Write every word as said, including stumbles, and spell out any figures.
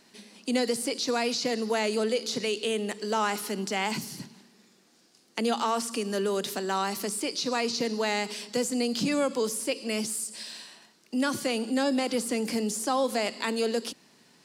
You know, the situation where you're literally in life and death and you're asking the Lord for life, a situation where there's an incurable sickness, nothing, no medicine can solve it, and you're looking